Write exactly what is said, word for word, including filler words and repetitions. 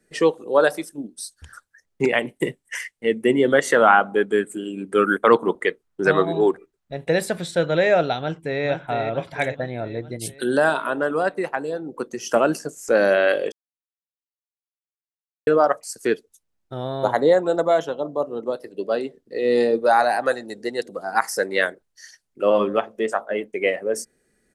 شغل ولا في فلوس. يعني الدنيا ماشيه مع ب- ب- بالحركرك كده زي ما اه، بيقولوا. انت لسه في الصيدلية ولا عملت ايه؟ ح- رحت حاجة تانية ولا ايه الدنيا؟ لا انا دلوقتي حاليا كنت اشتغلت في كده بقى، رحت سافرت. اه. فحاليا انا بقى شغال بره دلوقتي في دبي، إيه بقى، على امل ان الدنيا تبقى احسن يعني. لو الواحد بيسعى في اي اتجاه بس.